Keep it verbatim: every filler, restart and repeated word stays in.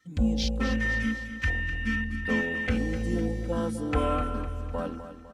Мир, кто видел козла в поле.